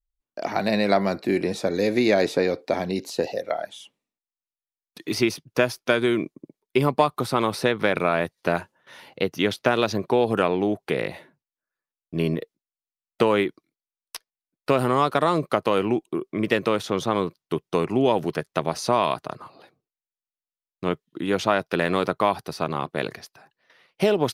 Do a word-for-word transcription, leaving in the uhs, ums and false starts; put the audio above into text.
hänen elämäntyylinsä leviäisi, jotta hän itse heräisi. Siis tästä täytyy ihan pakko sanoa sen verran, että, että jos tällaisen kohdan lukee, niin toi, toihan on aika rankka toi, miten toissa on sanottu, toi luovutettava saatanalle. Noi, jos ajattelee noita kahta sanaa pelkästään. Helposti